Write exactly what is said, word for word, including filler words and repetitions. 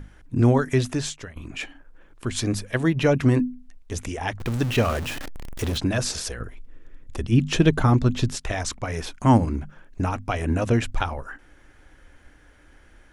Nor is this strange, for since every judgment is the act of the judge, it is necessary that each should accomplish its task by his own, not by another's power.